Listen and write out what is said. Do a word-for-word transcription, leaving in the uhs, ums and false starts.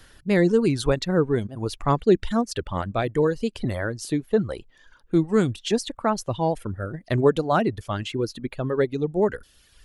Mary Louise went to her room and was promptly pounced upon by Dorothy Kinnair and Sue Finley, who roomed just across the hall from her and were delighted to find she was to become a regular boarder.